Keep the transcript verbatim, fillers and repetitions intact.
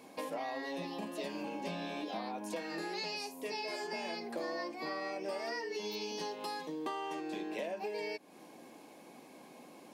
frolicked in the autumn mist in a land called Honolulu. Together